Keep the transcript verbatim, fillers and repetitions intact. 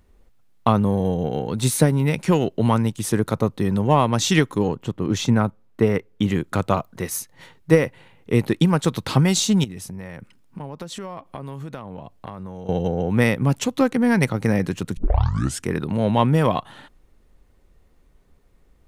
あの、実際にね、今日お招きする方というのは、まあ、視力をちょっと失っている方です。で、えっと、今ちょっと試しにですね、まあ、私はあの普段はあの目、まあ、ちょっとだけ眼鏡かけないとちょっとですけれども、まあ、目は